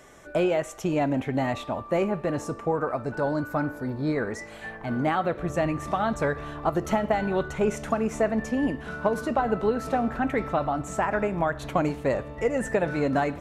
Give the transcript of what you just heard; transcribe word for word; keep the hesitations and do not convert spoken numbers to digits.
A S T M International. They have been a supporter of the Dolan Fund for years, and now they're presenting sponsor of the tenth Annual Taste twenty seventeen, hosted by the Bluestone Country Club on Saturday, March twenty-fifth. It is going to be a night